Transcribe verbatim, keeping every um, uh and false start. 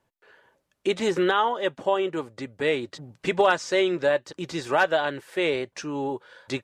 It is now a point of debate. People are saying that it is rather unfair to declare